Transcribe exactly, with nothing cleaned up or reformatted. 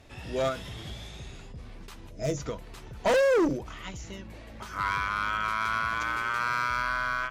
one. Let's go. Oh, I said. Ah.